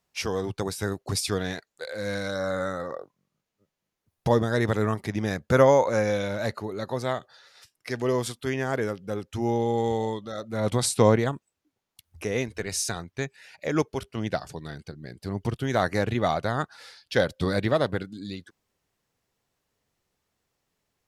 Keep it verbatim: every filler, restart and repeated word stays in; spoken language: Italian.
c'ho tutta questa questione, ehm, poi magari parlerò anche di me, però ehm, ecco, la cosa che volevo sottolineare dal dal tuo da dalla tua storia, che è interessante, è l'opportunità fondamentalmente, un'opportunità che è arrivata, certo è arrivata per le